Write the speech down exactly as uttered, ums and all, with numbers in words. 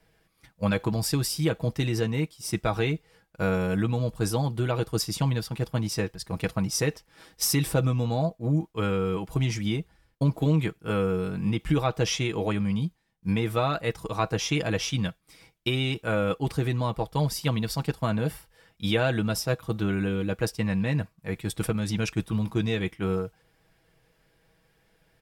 On a commencé aussi à compter les années qui séparaient euh, le moment présent de la rétrocession en dix-neuf cent quatre-vingt-dix-sept, parce qu'en quatre-vingt-dix-sept, c'est le fameux moment où, euh, au premier juillet, Hong Kong euh, n'est plus rattaché au Royaume-Uni, mais va être rattaché à la Chine. Et euh, autre événement important aussi, en dix-neuf cent quatre-vingt-neuf, il y a le massacre de le, la place Tiananmen, avec cette fameuse image que tout le monde connaît avec le...